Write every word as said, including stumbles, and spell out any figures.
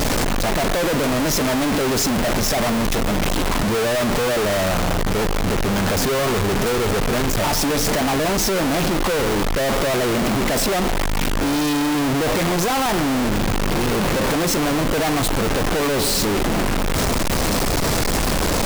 sacar todo. Bueno, en ese momento ellos simpatizaban mucho con México. Llevaban toda la documentación, los letreros de prensa. Así es, Canal once, México, toda, toda la identificación. Y lo que nos daban, eh, porque en ese momento eran los protocolos eh,